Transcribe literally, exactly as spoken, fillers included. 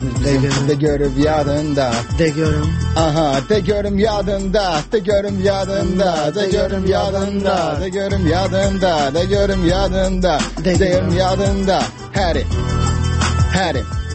De görüp yadında, de görüm. Aha, de görüm yadında, de görüm yadında, de görüm yadında, de görüm yadında, de görüm yadında, de görüm yadında. Harry, Harry.